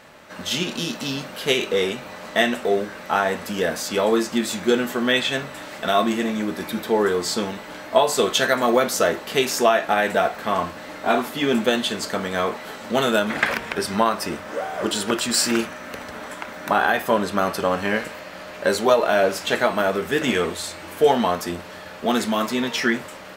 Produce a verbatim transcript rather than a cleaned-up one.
G E E K A N O I D S. He always gives you good information, and I'll be hitting you with the tutorials soon. Also, check out my website, K Sly I dot com. I have a few inventions coming out. One of them is Monty, which is what you see my iPhone is mounted on here, as well as check out my other videos for Monty. One is Monty in a tree,